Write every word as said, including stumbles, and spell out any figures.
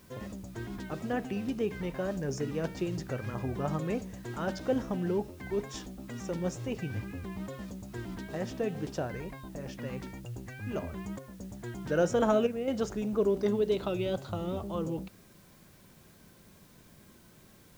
अपना टीवी देखने का नजरिया चेंज करना होगा हमें। आजकल हम लोग कुछ समझते ही नहीं। हैशटैग बेचारे, हैशटैग लॉल। दरअसल हाल ही में जसलीन को रोते हुए देखा गया था और वो